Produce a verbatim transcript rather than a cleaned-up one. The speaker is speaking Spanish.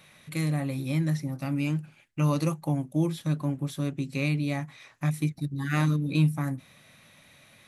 que de la leyenda, sino también los otros concursos, el concurso de piquería, aficionado, infantil.